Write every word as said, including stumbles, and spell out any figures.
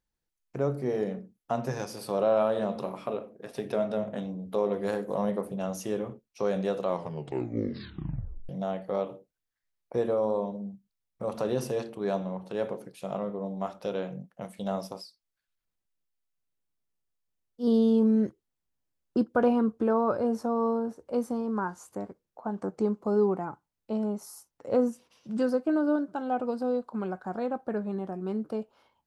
Creo que antes de asesorar a alguien o trabajar estrictamente en todo lo que es económico financiero, yo hoy en día trabajo en otra cosa, sin nada que ver, pero mm, me gustaría seguir estudiando, me gustaría perfeccionarme con un máster en, en finanzas. Y, y por ejemplo, esos, ese máster, ¿cuánto tiempo dura? Es, es, yo sé que no son tan largos, obvio, como la carrera, pero generalmente